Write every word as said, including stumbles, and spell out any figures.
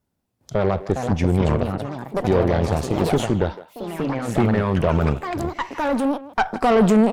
relatif junior di organisasi itu sudah female dominant. Kalau junior, kalau junior